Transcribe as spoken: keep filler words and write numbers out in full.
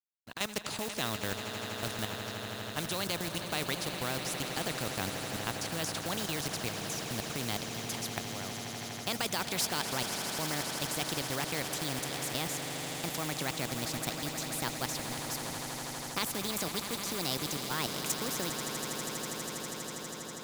I'm the co-founder of Mappd. I'm joined every week by Rachel Grubbs, the other co-founder of Mappd, who has twenty years experience in the pre-med and test prep world. And by Doctor Scott Wright, former executive director of T M T S A S and former director of admissions at U T Southwestern Medical School. Ask Nadine is a weekly Q and A we do live exclusively